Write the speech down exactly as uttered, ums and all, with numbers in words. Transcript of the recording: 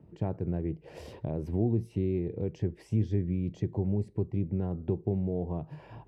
почати навіть з вулиці, чи всі живі, чи комусь потрібна допомога.